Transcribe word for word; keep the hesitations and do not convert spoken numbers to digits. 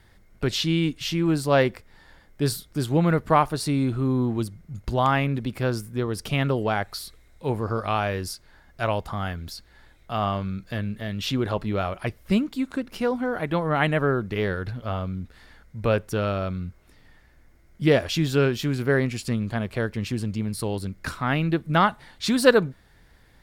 But she she was like this this woman of prophecy who was blind because there was candle wax over her eyes at all times. Um, and, and she would help you out. I think you could kill her. I don't remember. I never dared. Um, but, um, yeah, she was a, she was a very interesting kind of character, and she was in Demon's Souls and kind of not, she was at a,